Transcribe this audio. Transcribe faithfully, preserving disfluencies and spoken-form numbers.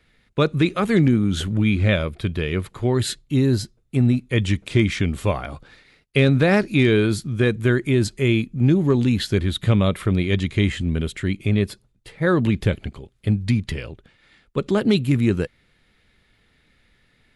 But the other news we have today, of course, is in the education file. And that is that there is a new release that has come out from the Education Ministry, and it's terribly technical and detailed. But let me give you the